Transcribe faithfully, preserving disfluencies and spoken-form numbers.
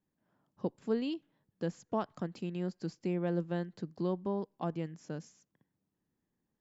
hopefully the sport continues to stay relevant to global audiences